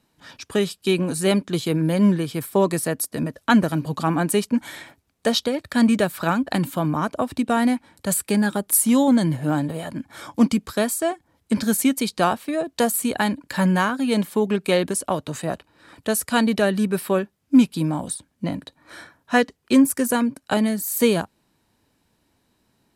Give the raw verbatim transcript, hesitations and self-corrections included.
sprich gegen sämtliche männliche Vorgesetzte mit anderen Programmansichten, da stellt Candida Frank ein Format auf die Beine, das Generationen hören werden. Und die Presse interessiert sich dafür, dass sie ein kanarienvogelgelbes Auto fährt, das Candida liebevoll Mickey Maus nennt. Halt insgesamt eine sehr